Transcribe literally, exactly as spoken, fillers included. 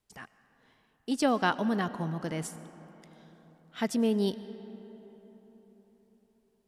以上が主な項目です。はじめに、